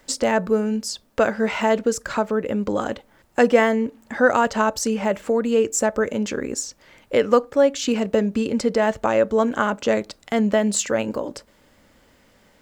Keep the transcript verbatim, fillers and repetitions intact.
stab wounds, but her head was covered in blood. Again, her autopsy had forty-eight separate injuries. It looked like she had been beaten to death by a blunt object and then strangled.